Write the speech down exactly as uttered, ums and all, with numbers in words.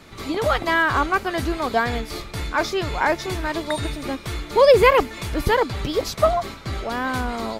You know what? Nah, I'm not gonna do no diamonds. Actually, actually, might as well get some diamonds. Holy, is that a is that a beach ball? Wow.